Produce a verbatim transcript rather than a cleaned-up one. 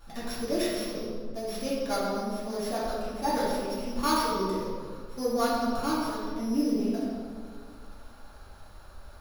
expeditiously than the state government or a separate confederacy can possibly do for want of conflict and unity